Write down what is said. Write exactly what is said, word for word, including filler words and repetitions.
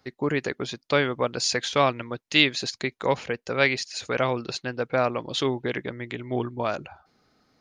kuritegusid toime pannes seksuaalne motiiv, sest kõiki ohvreid ta vägistas või rahuldas nende peale oma suukirge mingil muul moel.